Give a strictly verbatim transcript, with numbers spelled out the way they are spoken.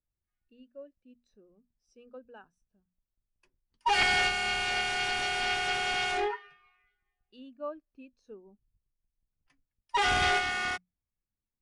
Eagle T two single blast. Eagle T two.